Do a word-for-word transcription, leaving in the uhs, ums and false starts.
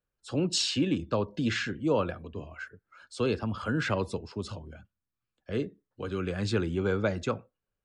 从齐里到地市又要两个多小时，所以他们很少走出草原。哎，我就联系了一位外教，